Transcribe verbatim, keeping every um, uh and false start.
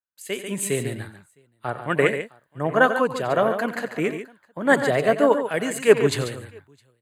ᱥᱮ ᱤᱧ ᱥᱮᱱ ᱮᱱᱟ ᱟᱨ ᱚᱸᱰᱮ ᱱᱚᱝᱨᱟ ᱠᱚ ᱡᱟᱣᱨᱟ ᱟᱠᱟᱱ ᱠᱷᱟᱹᱛᱤᱨ ᱚᱱᱟ ᱡᱟᱭᱜᱟ ᱫᱚ ᱟᱹᱲᱤᱥ ᱜᱮ ᱵᱩᱡᱷᱟᱹᱣ ᱮᱱᱟ।